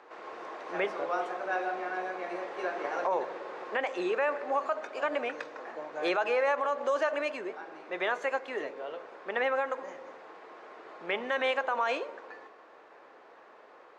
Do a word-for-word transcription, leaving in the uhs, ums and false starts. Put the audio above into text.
මේ සෝවාන් සකදාගාමී අනාගාමී අරිහත් කියලා අපි අහලා. ඔව්. නෑ නෑ ඒවැ මොකක්වත් එකක් නෙමෙයි. ඒ වගේ ඒවා මොනවද දෝෂයක් නෙමෙයි කිව්වේ. මේ වෙනස් එකක් කිව්වේ දැන්. මෙන්න මෙහෙම ගන්නකො. මෙන්න මේක තමයි